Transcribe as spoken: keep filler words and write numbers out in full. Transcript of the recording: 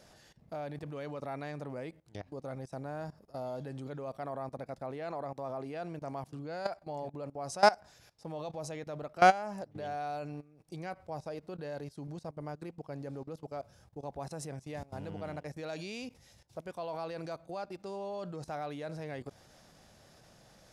Uh, nitip doanya buat Rana yang terbaik, yeah. buat Rana di sana, uh, dan juga doakan orang terdekat kalian, orang tua kalian, minta maaf juga. Mau yeah. bulan puasa, semoga puasa kita berkah, dan ingat puasa itu dari subuh sampai maghrib, bukan jam dua belas buka buka puasa siang-siang. Anda hmm. bukan anak S D lagi, tapi kalau kalian gak kuat itu dosa kalian, saya gak ikut.